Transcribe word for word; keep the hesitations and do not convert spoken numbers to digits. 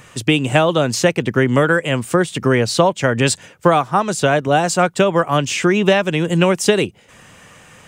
is being held on second-degree murder and first-degree assault charges for a homicide last October on Shreve Avenue in North City.